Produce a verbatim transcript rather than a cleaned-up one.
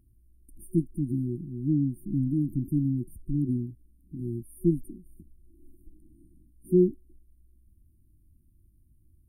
stick to the roof and then continue exploring the filters. So